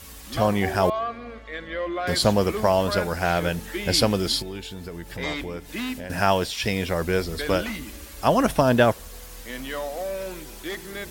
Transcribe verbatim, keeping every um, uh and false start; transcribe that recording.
telling you how and some of the problems that we're having and some of the solutions that we've come up with and how it's changed our business. But I want to find out in your own dignity